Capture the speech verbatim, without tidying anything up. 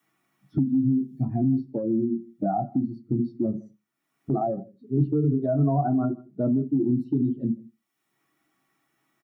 zu diesem geheimnisvollen Werk dieses Künstlers bleibt. Ich würde so gerne noch einmal, damit du uns hier nicht ent